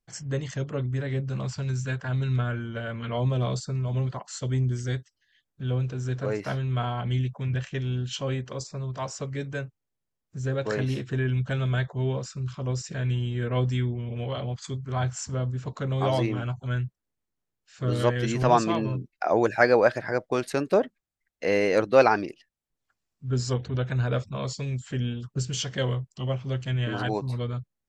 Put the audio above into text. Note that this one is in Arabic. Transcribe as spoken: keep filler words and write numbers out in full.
بس اداني خبرة كبيرة جدا أصلا إزاي أتعامل مع ال- مع العملاء، أصلا العملاء متعصبين بالذات. اللي هو أنت إزاي تعرف كويس. تتعامل مع عميل يكون داخل شايط أصلا ومتعصب جدا، إزاي بقى تخليه كويس. يقفل المكالمة معاك وهو أصلا خلاص يعني راضي ومبسوط، بالعكس بقى بيفكر إن هو يقعد عظيم. معانا كمان. بالظبط، دي فشغلانة طبعا صعبة. من اول حاجه واخر حاجه بكول سنتر، آه، ارضاء العميل. بالظبط، وده كان هدفنا أصلا في قسم الشكاوى، طبعا حضرتك يعني عارف مظبوط. الموضوع ده.